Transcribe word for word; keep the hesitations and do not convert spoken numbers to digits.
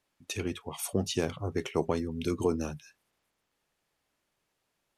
territoire frontière avec le royaume de Grenade.